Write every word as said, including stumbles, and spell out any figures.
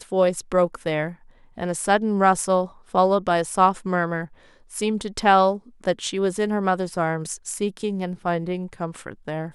voice broke there, and a sudden rustle, followed by a soft murmur, seemed to tell that she was in her mother's arms, seeking and finding comfort there.